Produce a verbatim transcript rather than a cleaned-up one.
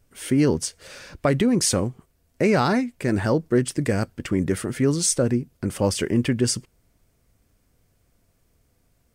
fields. By doing so, A I can help bridge the gap between different fields of study and foster interdisciplinary